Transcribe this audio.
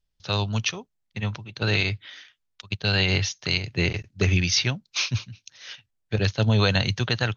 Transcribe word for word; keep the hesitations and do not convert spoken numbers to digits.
gustado mucho. Tiene un poquito de, un poquito de este, de, de división, pero está muy buena. ¿Y tú qué tal?